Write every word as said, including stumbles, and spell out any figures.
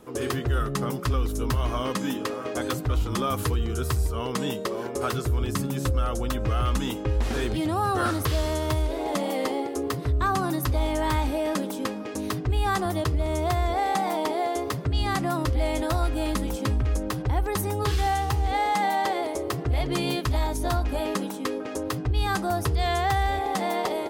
Baby girl, come close, feel my heartbeat. I got special love for you, this is on me. I just wanna see you smile when you by me. Baby, you know I girl. wanna stay, I wanna stay right here with you. Me, I know they play, me, I don't play no games with you. Every single day, baby, if that's okay with you, me, I go stay.